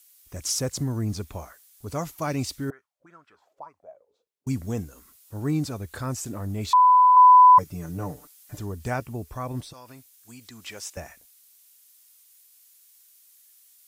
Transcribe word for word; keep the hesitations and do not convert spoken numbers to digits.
that sets Marines apart. With our fighting spirit, we don't just fight battles, we win them. Marines are the constant our nation fight the unknown. And through adaptable problem solving, we do just that.